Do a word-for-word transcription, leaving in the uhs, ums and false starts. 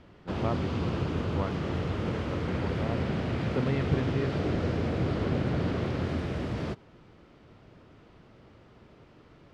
na fábrica, eu acho que também aprender.